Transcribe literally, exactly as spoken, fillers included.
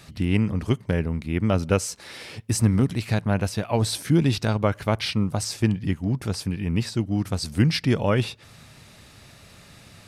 Ideen und Rückmeldungen geben. Also das ist eine Möglichkeit mal, dass wir ausführlich darüber quatschen, was findet ihr gut, was findet ihr nicht so gut, was wünscht ihr euch.